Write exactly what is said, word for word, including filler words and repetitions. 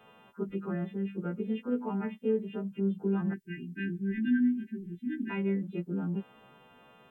ক্ষতি করে আসলে সুগার, বিশেষ করে কমার্শিয়াল যেসব জুস গুলো আমরা পাই বা ঘরে বানানোর কথা বলছি না, বাইরের যেগুলো আমরা